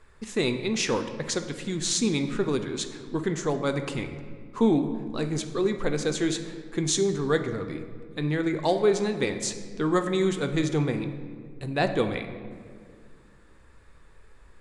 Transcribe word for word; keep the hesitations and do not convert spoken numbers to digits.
The thing, in short, except a few seeming privileges, were controlled by the king, who, like his early predecessors, consumed regularly, and nearly always in advance, the revenues of his domain, and that domain